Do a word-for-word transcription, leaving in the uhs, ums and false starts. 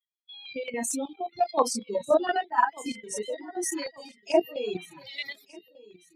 Generación con propósito, por la verdad, ciento setenta y siete F M.